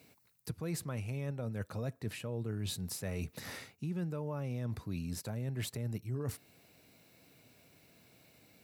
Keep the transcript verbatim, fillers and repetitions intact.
to place my hand on their collective shoulders and say, even though I am pleased, I understand that you're a